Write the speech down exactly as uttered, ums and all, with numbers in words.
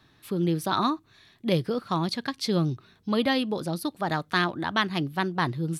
Phương nêu rõ, để gỡ khó cho các trường, mới đây Bộ Giáo dục và Đào tạo đã ban hành văn bản hướng